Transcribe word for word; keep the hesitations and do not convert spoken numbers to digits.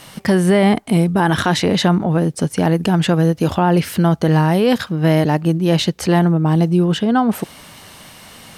כזה, בהנחה שיש שם עובדת סוציאלית, גם שעובדת יכולה לפנות אלייך, ולהגיד, יש אצלנו במענה דיור שאינו מפוקח.